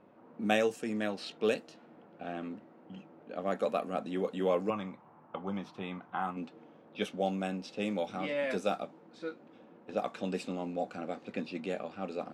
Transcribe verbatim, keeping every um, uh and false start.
male-female split. Um, have I got that right? That you you are running a women's team and just one men's team, or how yeah. does that? So, is that a conditional on what kind of applicants you get, or how does that?